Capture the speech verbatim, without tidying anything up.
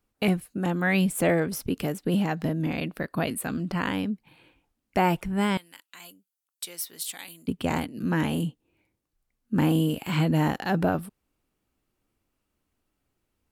If memory serves, because we have been married for quite some time, back then I just was trying to get my my head uh, above